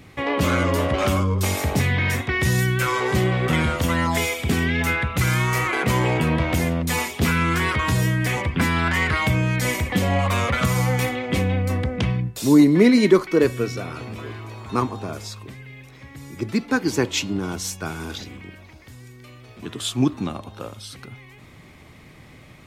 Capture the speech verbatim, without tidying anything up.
Můj milý doktore Plzánku, mám otázku. Kdy pak začíná stáří? Je to smutná otázka.